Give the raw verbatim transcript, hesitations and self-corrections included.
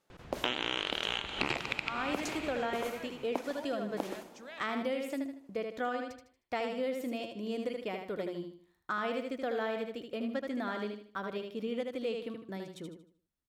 ആയിരത്തി തൊള്ളായിരത്തി എഴുപത്തി ഒൻപതിൽ ആൻഡേഴ്സൺ ഡെട്രോയിറ്റ് ടൈഗേഴ്സിനെ നിയന്ത്രിക്കാൻ തുടങ്ങി. ആയിരത്തി തൊള്ളായിരത്തി എൺപത്തിനാലിൽ അവരെ കിരീടത്തിലേക്കും നയിച്ചു.